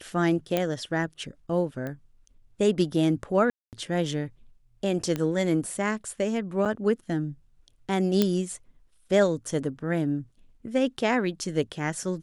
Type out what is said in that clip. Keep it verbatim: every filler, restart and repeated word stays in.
find careless rapture over, they began pouring the treasure into the linen sacks they had brought with them, and these, filled to the brim, they carried to the castle